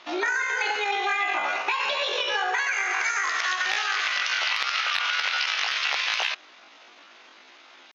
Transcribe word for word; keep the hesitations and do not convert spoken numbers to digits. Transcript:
Non-literally wonderful. Let's give these people a round of applause.